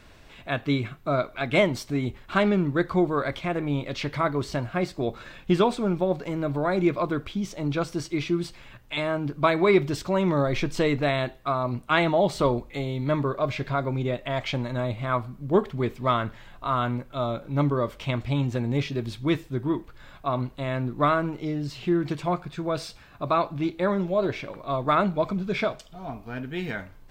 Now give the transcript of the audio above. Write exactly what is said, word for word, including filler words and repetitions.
at the uh, against the Hyman Rickover Academy at Chicago Senn High School. He's also involved in a variety of other peace and justice issues, and by way of disclaimer, I should say that um, I am also a member of Chicago Media Action, and I have worked with Ron on a number of campaigns and initiatives with the group. Um, and Ron is here to talk to us about the Aaron Waters Show. Uh, Ron, welcome to the show. Oh, I'm glad to be here.